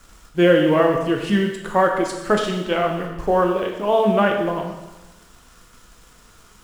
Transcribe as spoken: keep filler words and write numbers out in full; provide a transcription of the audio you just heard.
There you are with your huge carcass crushing down your poor leg all night long.